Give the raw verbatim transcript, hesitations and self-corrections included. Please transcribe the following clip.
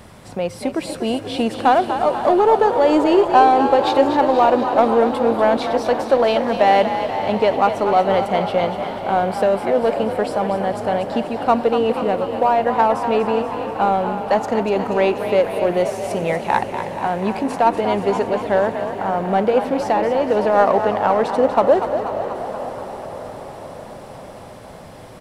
May's super sweet. She's kind of a, a little bit lazy, um, but she doesn't have a lot of, of room to move around. She just likes to lay in her bed and get lots of love and attention. Um, so if you're looking for someone that's going to keep you company, if you have a quieter house maybe, um, that's going to be a great fit for this senior cat. Um, you can stop in and visit with her um, Monday through Saturday. Those are our open hours to the public.